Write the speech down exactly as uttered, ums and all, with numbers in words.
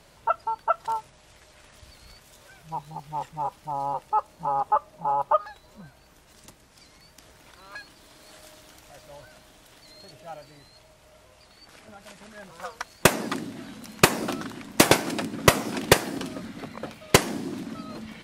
Take a shot at these. They're not going to come in.